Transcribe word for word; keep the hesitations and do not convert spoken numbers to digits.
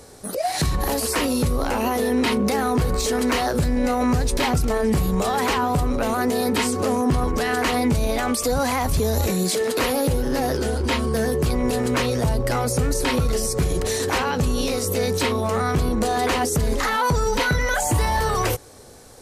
I see you eyeing me down, but you'll never know much past my name or how I'm running this room around, and that I'm still half your age. Yeah, you look, look, look, looking at me like I'm some sweet escape. Obvious that you want me, but I said I would want myself.